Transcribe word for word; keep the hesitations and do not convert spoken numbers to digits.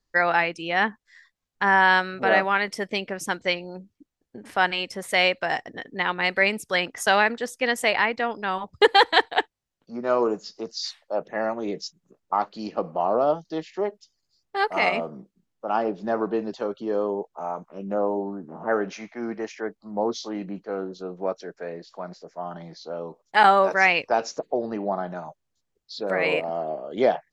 idea. Um, but I Yeah. wanted to think of something funny to say, but now my brain's blank. So I'm just gonna say I don't know. You know, it's it's apparently it's Akihabara district. Okay. Um, but I've never been to Tokyo. Um, I know Harajuku district mostly because of what's her face, Gwen Stefani. So Oh, that's right. that's the only one I know. So Right. uh, yeah,